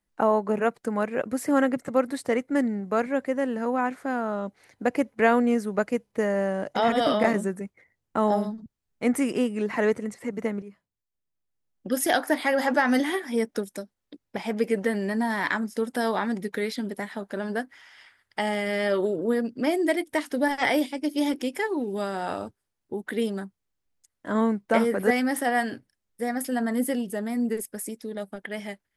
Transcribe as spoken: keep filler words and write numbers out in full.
او جربت مره. بصي، هو انا جبت برضو، اشتريت من بره كده اللي هو عارفه، باكت براونيز وباكت آه، اه الحاجات اه الجاهزه دي. او اه. انتي ايه الحلويات اللي انت بتحبي تعمليها؟ بصي اكتر حاجه بحب اعملها هي التورته. بحب جدا ان انا اعمل تورته واعمل الديكوريشن بتاعها والكلام ده. آه و- وما يندرج تحته بقى اي حاجه فيها كيكه و... وكريمه. اه، آه تحفه ده. زي مثلا زي مثلا لما نزل زمان ديسباسيتو لو فاكراها.